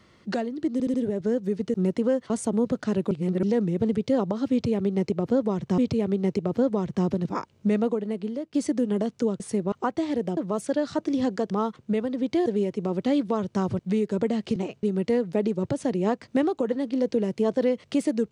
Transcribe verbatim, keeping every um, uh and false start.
ගලින් බිඳුරු වැව විවිධ නැතිව සමෝපකාරගොඩනැගිල්ල මේ වන විට අභාවයට යමින් නැති බව වාර්තාවට යමින් නැති බව වාර්තා වනවා. මෙම ගොඩනැගිල්ල කිසිදු නඩත්තුවක් සේවා අතහැර දම වසර හතළිහක් ගතමා මෙවන විට වී ඇති බවටයි වාර්තාව වී ගබඩා කිනේ. වීමට වැඩි වපසරියක් මෙම ගොඩනැගිල්ල තුළ ඇති අතර කිසිදු